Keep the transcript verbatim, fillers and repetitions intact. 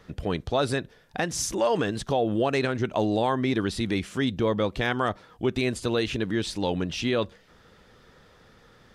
Point Pleasant. And Sloman's. Call one eight hundred alarm me to receive a free doorbell camera with the installation of your Sloman Shield.